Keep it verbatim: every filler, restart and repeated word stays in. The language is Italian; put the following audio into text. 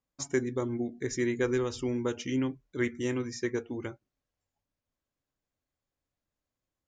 aste di bambù e si ricadeva su un bacino ripieno di segatura.